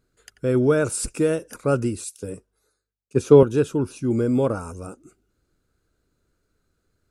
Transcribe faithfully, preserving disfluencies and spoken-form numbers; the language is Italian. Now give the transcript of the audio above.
Euerské Hradiště, che sorge sul fiume Morava.